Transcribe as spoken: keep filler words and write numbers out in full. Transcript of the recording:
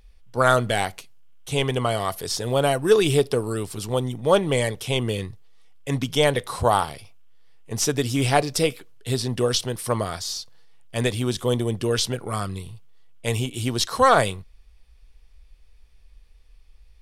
Brownback came into my office. And when I really hit the roof was when one man came in and began to cry and said that he had to take his endorsement from us and that he was going to endorse Mitt Romney. And he, he was crying.